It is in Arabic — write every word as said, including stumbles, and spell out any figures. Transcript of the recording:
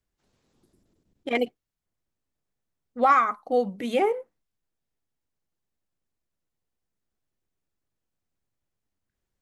يعني وعكوبيان.